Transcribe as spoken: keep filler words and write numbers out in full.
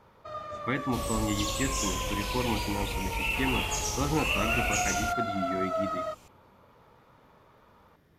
Поэтому вполне естественно, что реформа финансовой системы должна также проходить под ее эгидой.